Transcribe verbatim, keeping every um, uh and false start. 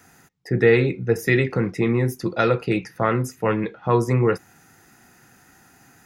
Today, the city continues to allocate funds for housing restoration.